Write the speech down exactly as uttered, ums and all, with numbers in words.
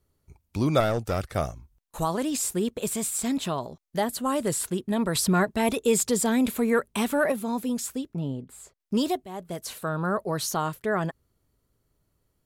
Blue Nile dot com. Quality sleep is essential. That's why the Sleep Number Smart Bed is designed for your ever-evolving sleep needs. Need a bed that's firmer or softer on